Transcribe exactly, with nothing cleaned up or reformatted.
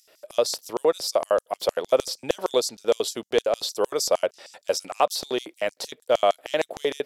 us throw it aside, or, I'm sorry, let us never listen to those who bid us throw it aside as an obsolete, antiqu uh, antiquated,